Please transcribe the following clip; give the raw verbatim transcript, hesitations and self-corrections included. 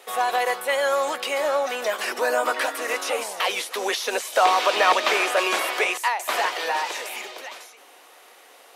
I got a deal will kill me now. Well, I'ma cut to the chase. I used to wish on a star, but nowadays I need space. Satellite.